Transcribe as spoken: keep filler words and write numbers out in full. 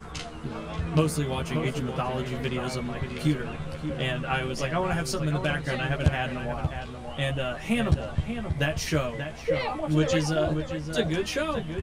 mostly watching ancient mythology videos on my computer, and I was like, I want to have something in the background I haven't had in a while. And uh, Hannibal, that show, which is a, which is a good show.